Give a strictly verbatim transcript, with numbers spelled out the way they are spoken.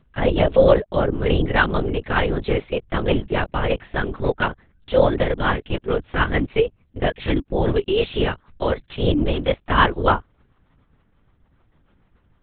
अय्यवोल और मणिग्रामम निकायों जैसे तमिल व्यापारिक संघों का चोल दरबार के प्रोत्साहन से दक्षिण पूर्व एशिया और चीन में विस्तार हुआ।